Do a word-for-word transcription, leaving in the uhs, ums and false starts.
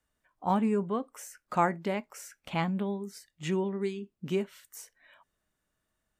Audiobooks, card decks, candles, jewelry, gifts,